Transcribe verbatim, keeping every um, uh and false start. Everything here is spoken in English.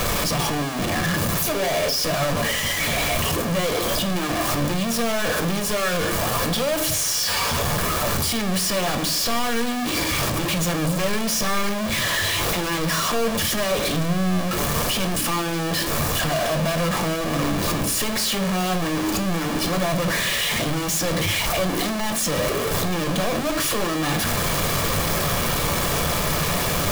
there's a home there. So that, you know, these are these are gifts to say I'm sorry, because I'm very sorry, and I hope that you can find a, a better home, or fix your home, or, you know, whatever. And I said, and, and that's it. You know, don't look for them after.